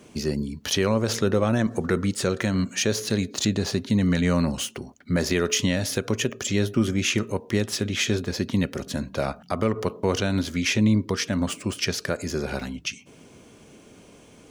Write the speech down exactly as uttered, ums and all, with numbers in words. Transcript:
řízení přijelo ve sledovaném období celkem šest celá tři milionu hostů. Meziročně se počet příjezdů zvýšil o pět celá šest procenta a byl podpořen zvýšeným počtem hostů z Česka i ze zahraničí.